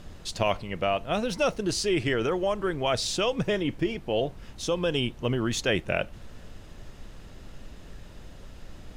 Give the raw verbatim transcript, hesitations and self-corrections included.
is talking about, oh, there's nothing to see here. They're wondering why so many people, so many, let me restate that.